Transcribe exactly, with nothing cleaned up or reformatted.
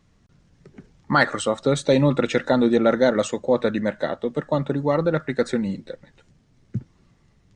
Microsoft sta inoltre cercando di allargare la sua quota di mercato per quanto riguarda le applicazioni Internet.